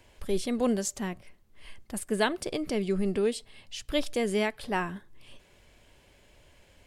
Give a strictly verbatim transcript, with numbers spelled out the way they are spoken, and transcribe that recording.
Gespräch im Bundestag. Das gesamte Interview hindurch spricht er sehr klar.